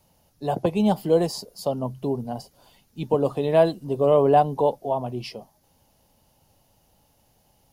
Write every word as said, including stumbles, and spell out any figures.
Las pequeñas flores son nocturnas y por lo general de color blanco o amarillo.